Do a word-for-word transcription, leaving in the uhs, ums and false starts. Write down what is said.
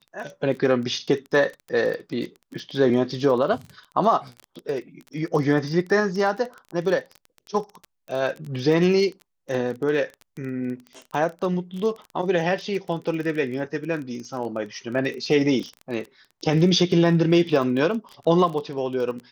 örnek veriyorum bir şirkette e, bir üst düzey yönetici olarak ama e, o yöneticilikten ziyade hani böyle çok e, düzenli e, böyle hmm, hayatta mutlu ama böyle her şeyi kontrol edebilen, yönetebilen bir insan olmayı düşünüyorum. Yani şey değil. Hani kendimi şekillendirmeyi planlıyorum. Onunla motive oluyorum.